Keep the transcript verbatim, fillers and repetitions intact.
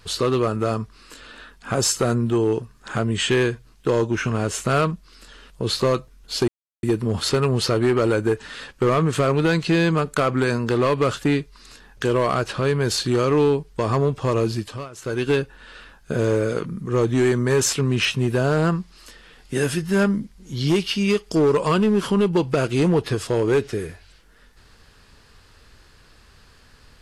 استاد بندم هستند و همیشه دعاگوشون هستم، استاد سید محسن موسوی بلده. به من میفرمودن که من قبل انقلاب وقتی قرائت های مصری ها رو با همون پارازیت ها از طریق رادیوی مصر میشنیدم، یه دفعه دیدم یکی یه قرآنی میخونه با بقیه متفاوته.